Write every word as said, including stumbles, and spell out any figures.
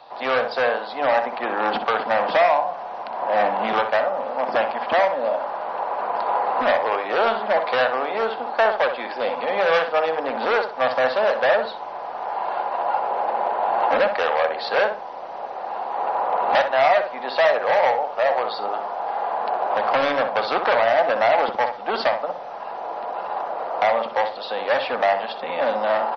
you and says, you know, I think you're the richest person I ever saw, and you look at him, well, thank you for telling me that. You know who he is, you don't care who he is, who cares what you think? Your universe don't even exist unless I say it does. I don't care what he said. But now, if you decided, oh, that was the, the Queen of Bazooka Land, and I was supposed to do something, I was supposed to say, yes, Your Majesty, and uh,